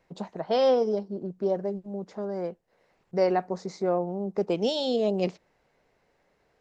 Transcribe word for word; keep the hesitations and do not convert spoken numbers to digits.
muchas tragedias y, y pierden mucho de, de la posición que tenían, el